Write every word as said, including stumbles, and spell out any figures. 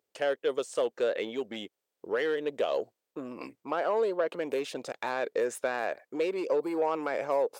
character of Ahsoka, and you'll be raring to go. Mm. My only recommendation to add is that maybe Obi-Wan might help